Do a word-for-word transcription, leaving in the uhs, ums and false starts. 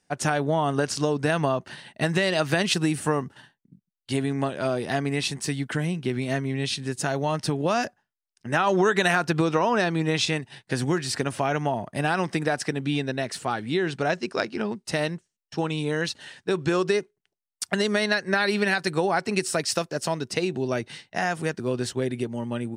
Taiwan. Let's load them up. And then eventually from giving uh, ammunition to Ukraine, giving ammunition to Taiwan to what? Now we're going to have to build our own ammunition because we're just going to fight them all. And I don't think that's going to be in the next five years, but I think like, you know, ten, twenty years, they'll build it. And they may not, not even have to go. I think it's like stuff that's on the table. Like, eh, if we have to go this way to get more money,